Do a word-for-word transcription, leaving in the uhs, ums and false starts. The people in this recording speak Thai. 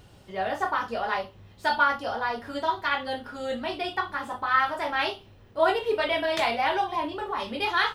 เดี๋ยวแล้วสปาเกี่ยวอะไรสปาเกี่ยวอะไรคือต้องการเงินคืนไม่ได้ต้องการสปาเข้าใจไหมโอ้ยนี่ผิดประเด็นไปใหญ่แล้วโรงแรมนี้มันไหวไม่ได้ฮะ